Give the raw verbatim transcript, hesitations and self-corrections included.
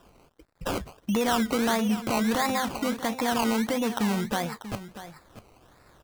Durante la dictadura nazi está claramente documentada.